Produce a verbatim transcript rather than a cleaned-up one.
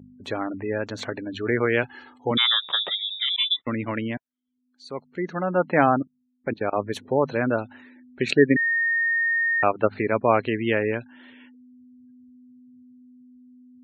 ਜਾਣਦੇ ਆ ਜਾਂ ਸਾਡੇ ਨਾਲ ਜੁੜੇ ਹੋਏ ਆ ਸੁਣੀ ਹੋਣੀ ਆ। ਸੁਖਪ੍ਰੀਤ ਹੋਣਾ ਦਾ ਧਿਆਨ ਪੰਜਾਬ ਵਿੱਚ ਬਹੁਤ ਰਹਿੰਦਾ। ਪਿਛਲੇ ਦਿਨ ਪੰਜਾਬ ਦਾ ਫੇਰਾ ਪਾ ਕੇ ਵੀ ਆਏ ਆ।